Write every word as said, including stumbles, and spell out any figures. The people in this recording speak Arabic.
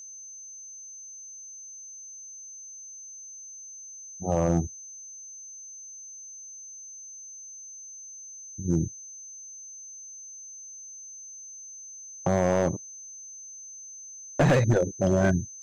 اه. مم. اه. ايوه تمام.